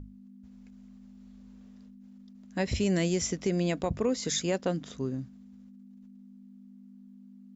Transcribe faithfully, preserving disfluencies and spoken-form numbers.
афина если ты меня попросишь я танцую